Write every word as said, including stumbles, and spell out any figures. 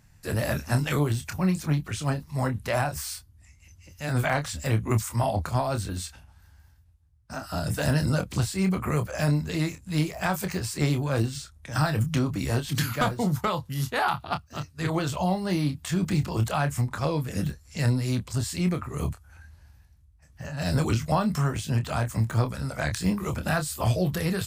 And there was twenty-three percent more deaths in the vaccinated group from all causes uh, than in the placebo group. And the, the efficacy was kind of dubious because well, yeah. there was only two people who died from COVID in the placebo group. And there was one person who died from COVID in the vaccine group, and that's the whole data